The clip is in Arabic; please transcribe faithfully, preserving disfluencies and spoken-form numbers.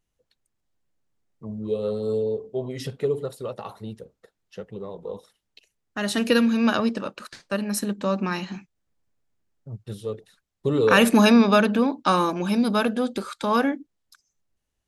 و... وبيشكلوا في نفس الوقت عقليتك بشكل ما او باخر. علشان كده مهم قوي تبقى بتختار الناس اللي بتقعد معاها. بالظبط. كل الوقت. عارف، مهم برضو اه مهم برضو تختار